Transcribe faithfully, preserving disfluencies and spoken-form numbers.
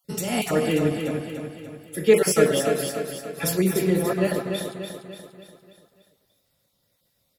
today, forgive, forgive us our debts, as we forgive our debtors.